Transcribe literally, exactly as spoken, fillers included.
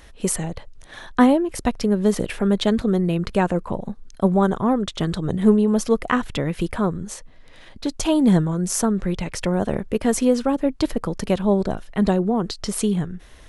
he said. "I am expecting a visit from a gentleman named Gathercole, a one-armed gentleman whom you must look after if he comes. Detain him on some pretext or other, because he is rather difficult to get hold of, and I want to see him."